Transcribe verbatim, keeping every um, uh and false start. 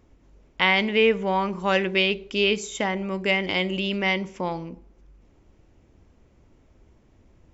Anne Wong Holloway, K Shanmugam and Lee Man Fong.